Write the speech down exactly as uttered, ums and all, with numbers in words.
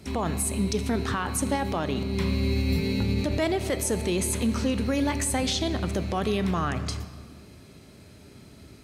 response in different parts of our body. The benefits of this include relaxation of the body and mind,